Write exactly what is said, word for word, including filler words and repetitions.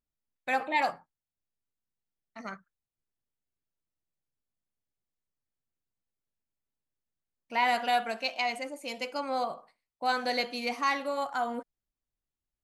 Pero claro, ajá, claro, claro, pero que a veces se siente como cuando le pides algo a un